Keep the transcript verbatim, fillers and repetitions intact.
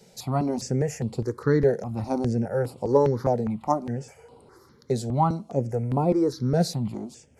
surrender and submission to the Creator of the heavens and earth alone without any partners, is one of the mightiest messengers